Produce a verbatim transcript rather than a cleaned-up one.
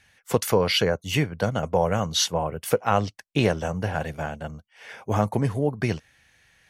fått för sig att judarna bar ansvaret för allt elände här i världen, och han kom ihåg bilden